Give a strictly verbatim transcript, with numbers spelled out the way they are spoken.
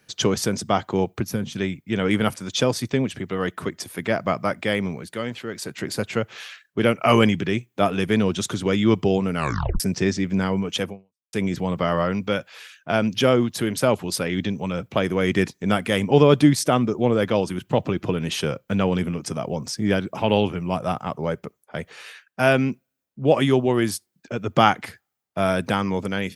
choice centre-back, or potentially, you know, even after the Chelsea thing, which people are very quick to forget about that game and what he's going through, et cetera, et cetera. We don't owe anybody that living, or just because where you were born and our accent is, even now much everyone think he's one of our own. But um, Joe to himself will say he didn't want to play the way he did in that game. Although I do stand that one of their goals, he was properly pulling his shirt and no one even looked at that once. He had hold all of him like that out the way. But hey, um, what are your worries at the back, uh, Dan, more than anything?